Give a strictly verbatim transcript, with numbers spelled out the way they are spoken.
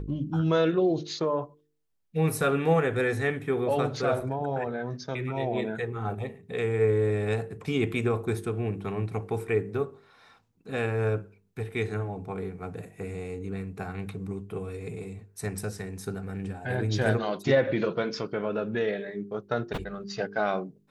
un, un merluzzo Un salmone, per esempio, che ho o un fatto la salmone, un che non è salmone. niente male, eh, tiepido a questo punto, non troppo freddo, eh, perché sennò poi, vabbè, eh, diventa anche brutto e senza senso da mangiare. Eh, Quindi te cioè, lo no, consiglio. tiepido penso che vada bene, l'importante è che non sia caldo.